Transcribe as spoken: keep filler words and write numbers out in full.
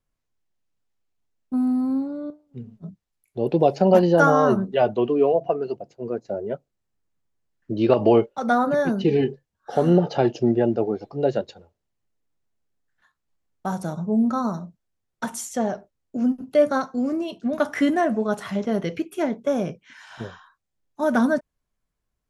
음, 음. 너도 마찬가지잖아. 약간, 야, 너도 영업하면서 마찬가지 아니야? 네가 뭘 아, 나는, 피피티를 겁나 잘 준비한다고 해서 끝나지 않잖아. 맞아. 뭔가, 아, 진짜, 운때가, 운이, 뭔가 그날 뭐가 잘 돼야 돼. 피티 할 때, 응. 아, 나는